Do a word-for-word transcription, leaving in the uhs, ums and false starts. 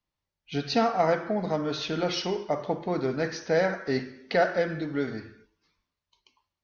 Je tiens à répondre à Monsieur Lachaud à propos de Nexter et K M W.